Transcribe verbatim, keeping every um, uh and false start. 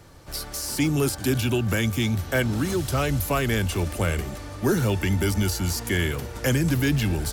Seamless digital banking and real-time financial planning. We're helping businesses scale and individuals